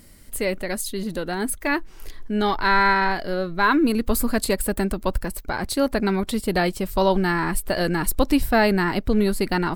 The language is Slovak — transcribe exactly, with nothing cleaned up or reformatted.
Si aj teraz čiže do Dánska. No a vám, milí posluchači, ak sa tento podcast páčil, tak nám určite dajte follow na, na Spotify, na Apple Music a na